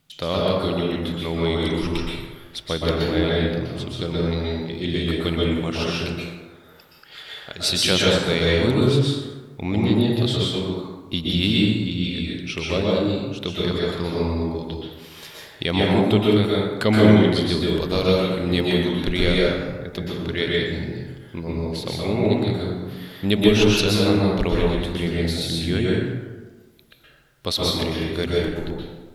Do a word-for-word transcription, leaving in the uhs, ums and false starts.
Так, какие-нибудь новые игрушки. Спайдермен, Супермен или какой-нибудь машинки. А сейчас, когда я вырос, у меня нет особых идей и желаний, чтобы я хотел на Новый год. Я могу только кому-нибудь сделать подарок, мне будет приятно, это будет приятнее. Но самому никак. Мне больше ценно проводить время с семьей, посмотреть «Гарри Поттер».